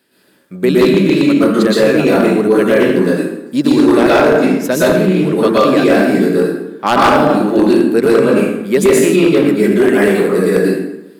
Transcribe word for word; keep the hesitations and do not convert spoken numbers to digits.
பெல்லில் மற்றும் செர்னியாவில் ஒரு கடல் உள்ளது. இது ஒரு காலத்தில் சங்கிலியின் ஒரு பகுதியாக இருந்தது. ஆனால் இப்போது வெறுமனே எஸ் சி எம் என்று அழைக்கப்படுகிறது.